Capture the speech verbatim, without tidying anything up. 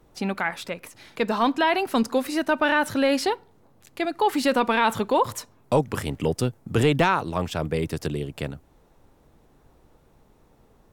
in elkaar steekt. Ik heb de handleiding van het koffiezetapparaat gelezen. Ik heb een koffiezetapparaat gekocht. Ook begint Lotte Breda langzaam beter te leren kennen.